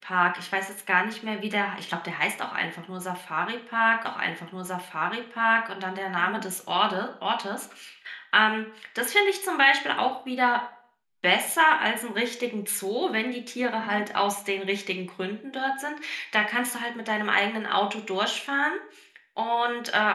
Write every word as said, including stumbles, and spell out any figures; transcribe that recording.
Park. Ich weiß jetzt gar nicht mehr, wie der ich glaube, der heißt auch einfach nur Safari-Park, auch einfach nur Safari-Park und dann der Name Mhm. des Orde Ortes. Ähm, das finde ich zum Beispiel auch wieder besser als 'n richtigen Zoo, wenn die Tiere Mhm. halt aus den richtigen Gründen dort sind. Da kannst du halt mit deinem eigenen Auto durchfahren und, äh